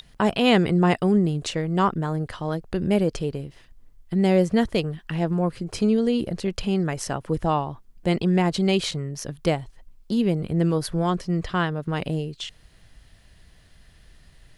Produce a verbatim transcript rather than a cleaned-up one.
I am in my own nature not melancholic but meditative, and there is nothing I have more continually entertained myself withal than imaginations of death, even in the most wanton time of my age.